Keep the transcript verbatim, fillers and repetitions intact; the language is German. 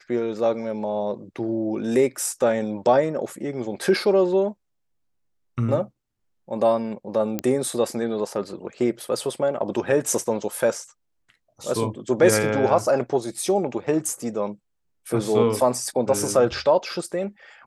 Beispiel, sagen wir mal, du legst dein Bein auf irgendeinen so einen Tisch oder so, Mhm. ne? Und dann, und dann dehnst du das, indem du das halt so hebst. Weißt du, was ich meine? Aber du hältst das dann so fest. Ach Weißt du, so. so Ja, basically, ja, du hast ja. eine Position und du hältst die dann für Ach so so. zwanzig Sekunden. Das ist Ja, halt statisches Dehnen.